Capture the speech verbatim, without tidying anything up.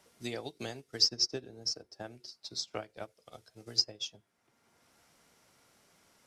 The old man persisted in his attempt to strike up a conversation.